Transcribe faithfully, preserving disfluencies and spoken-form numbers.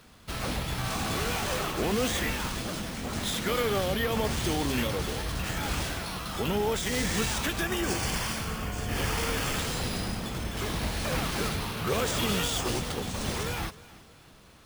お主、力が有り余っておるならばこのわしにぶつけてみよう。ガシン翔太。